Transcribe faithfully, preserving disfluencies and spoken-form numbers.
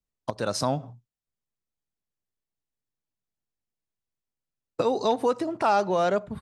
Alteração? Eu, eu vou tentar agora,